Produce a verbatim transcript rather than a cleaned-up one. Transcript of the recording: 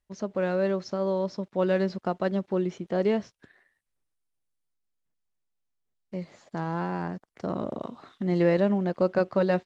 famosa por haber usado osos polares en sus campañas publicitarias. Exacto. En el verano una Coca-Cola